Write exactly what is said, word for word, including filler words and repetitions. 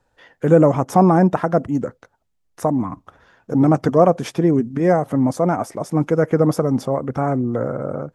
الا لو هتصنع انت حاجه بايدك تصنع. انما التجاره تشتري وتبيع في المصانع، اصل اصلا كده كده مثلا سواء بتاع